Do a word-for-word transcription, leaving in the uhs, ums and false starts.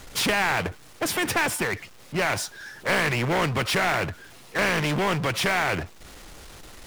Chad. That's fantastic. Yes. Anyone but Chad. Anyone but Chad.